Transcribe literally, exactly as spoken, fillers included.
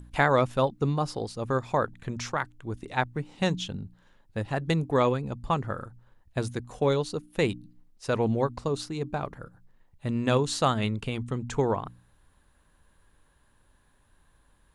Kara felt the muscles of her heart contract with the apprehension that had been growing upon her as the coils of fate settled more closely about her, and no sign came from Turan.